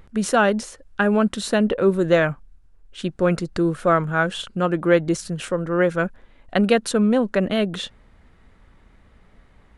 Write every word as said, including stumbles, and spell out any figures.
Besides, I want to send over there." She pointed to a farmhouse, not a great distance from the river, "and get some milk and eggs."